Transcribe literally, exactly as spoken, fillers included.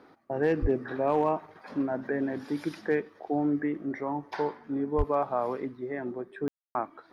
Alain De Brouwer na Bénédicte Kumbi Njonko nibo bahawe igihembo cy'uyu mwaka